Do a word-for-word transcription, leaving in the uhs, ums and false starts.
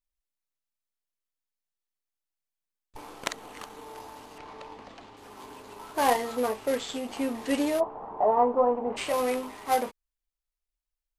Hi, this is my first YouTube video, and I'm going to be showing how to